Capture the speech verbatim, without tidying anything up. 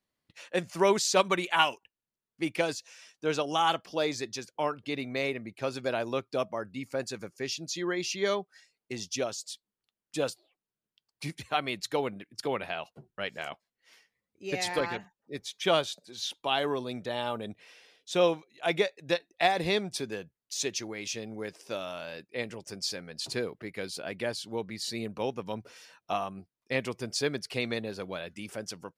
and throw somebody out, because there's a lot of plays that just aren't getting made. And because of it, I looked up our defensive efficiency ratio is just, just, I mean, it's going, it's going to hell right now. Yeah. It's like a, it's just spiraling down. And so I get that, add him to the situation with uh, Andrelton Simmons too, because I guess we'll be seeing both of them. Um, Andrelton Simmons came in as a, what, a defensive